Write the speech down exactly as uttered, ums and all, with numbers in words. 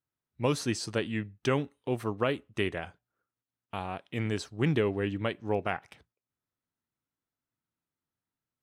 mostly so that you don't overwrite data uh, in this window where you might roll back.